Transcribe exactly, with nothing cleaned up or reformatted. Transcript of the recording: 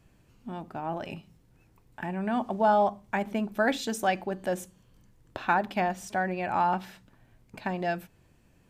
Oh, golly. I don't know. Well, I think first, just like with this podcast, starting it off kind of